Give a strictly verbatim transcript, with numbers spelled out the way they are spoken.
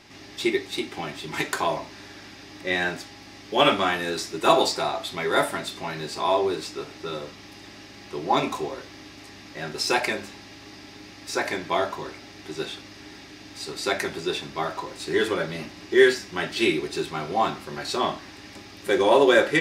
cheat, cheat points, you might call them. And one of mine is the double stops. My reference point is always the, the, the one chord and the second, second bar chord position. So second position bar chord. So here's what I mean. Here's my G, which is my one for my song. If I go all the way up here,